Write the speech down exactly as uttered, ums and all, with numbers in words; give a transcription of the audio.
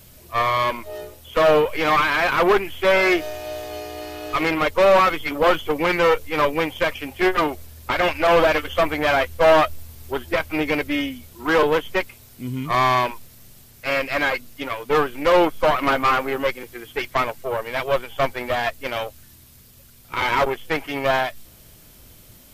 Um, so, you know, I, I wouldn't say, I mean, my goal obviously was to win the, you know, win Section two. I don't know that it was something that I thought was definitely going to be realistic. Mm-hmm. Um, and, and I, you know, there was no thought in my mind we were making it to the state Final Four. I mean, that wasn't something that, you know, I, I was thinking that,